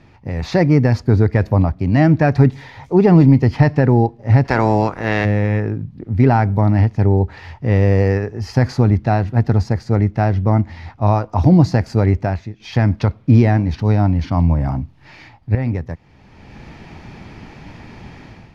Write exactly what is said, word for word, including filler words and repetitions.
segédeszközöket, van, aki nem. Tehát, hogy ugyanúgy, mint egy hetero, hetero eh, világban, hetero, eh, szexualitás, heteroszexualitásban a, a homoszexualitás sem csak ilyen és olyan és amolyan. Rengeteg.